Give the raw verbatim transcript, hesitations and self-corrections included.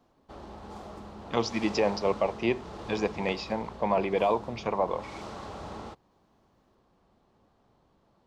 Els dirigents del partit es defineixen com a liberal-conservadors.